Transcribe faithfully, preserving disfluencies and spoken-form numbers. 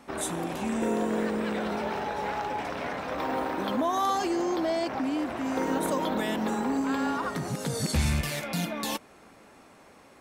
to you. The more you make me feel so brand new.